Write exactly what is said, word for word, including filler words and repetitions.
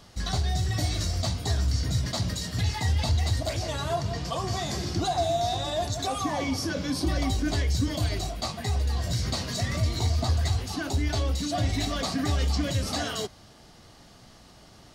Right now, moving, let's go! Okay, set this way for the next ride. It's happy hour, come on if you'd like to ride, join us now.